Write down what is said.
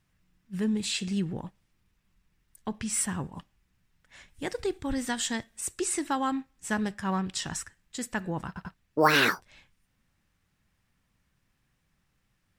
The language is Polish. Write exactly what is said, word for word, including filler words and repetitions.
wymyśliło, opisało. Ja do tej pory zawsze spisywałam, zamykałam trzask. Czysta głowa. Wow!